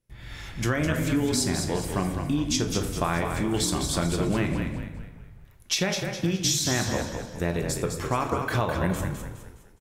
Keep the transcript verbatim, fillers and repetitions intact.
Drain a fuel sample from each of the five fuel sumps under the wing. Check each sample that it's the proper color and